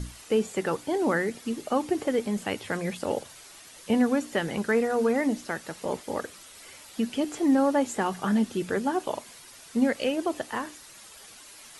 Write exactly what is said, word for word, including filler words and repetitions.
space to go inward, you open to the insights from your soul. Inner wisdom and greater awareness start to flow forth. You get to know thyself on a deeper level, and you're able to ask